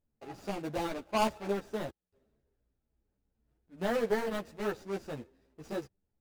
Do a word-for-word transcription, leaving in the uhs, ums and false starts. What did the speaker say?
His Son to die on the cross for their sins. The very, very next verse, listen. It says,